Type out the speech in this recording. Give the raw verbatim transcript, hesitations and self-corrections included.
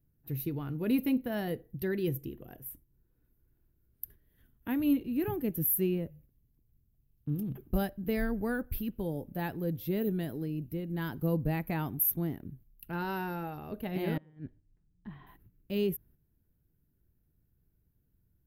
after she won. What do you think the dirtiest deed was? I mean, you don't get to see it. Mm. But there were people that legitimately did not go back out and swim. Oh, okay. And a